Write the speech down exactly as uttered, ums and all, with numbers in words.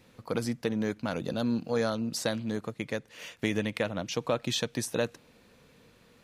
akkor az itteni nők már ugye nem olyan szent nők, akiket védeni kell, hanem sokkal kisebb tisztelet.